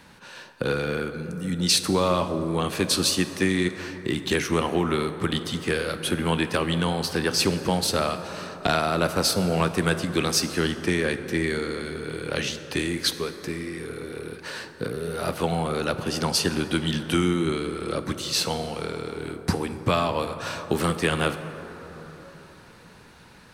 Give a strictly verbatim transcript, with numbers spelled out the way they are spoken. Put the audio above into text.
Euh, une histoire ou un fait de société et qui a joué un rôle politique absolument déterminant. C'est-à-dire si on pense à, à la façon dont la thématique de l'insécurité a été euh, agitée, exploitée euh, euh, avant euh, la présidentielle de deux mille deux, euh, aboutissant euh, pour une part euh, au vingt et un avril.